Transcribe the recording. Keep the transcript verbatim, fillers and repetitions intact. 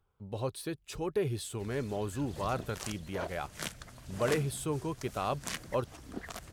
بہت سے چھوٹے حصوں میں موضوع وار ترتیب دیا گیا، بڑے حصوں کو کتاب اور